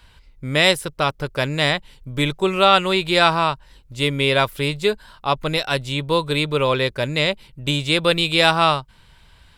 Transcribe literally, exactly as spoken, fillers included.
में इस तत्थै कन्नै बिलकुल र्‌हान होई गेआ हा जे मेरा फ्रिज्ज अपने अजीबो-गरीब रौले कन्नै डी जे बनी गेआ हा!